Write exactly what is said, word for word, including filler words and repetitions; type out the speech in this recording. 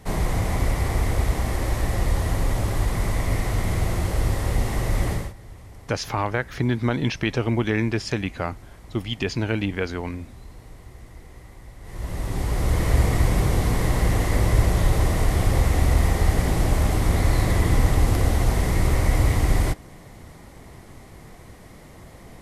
Das Fahrwerk findet man in späteren Modellen des Celica sowie dessen Rallye-Versionen.